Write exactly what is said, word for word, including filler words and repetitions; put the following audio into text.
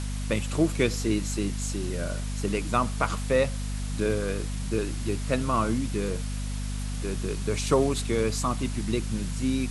bien, je trouve que c'est euh, l'exemple parfait de, de... Il y a tellement eu de, de, de, de choses que Santé publique nous dit,